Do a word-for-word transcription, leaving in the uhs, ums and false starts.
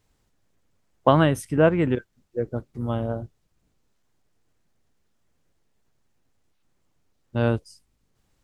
Bana eskiler geliyor direkt aklıma ya. Evet.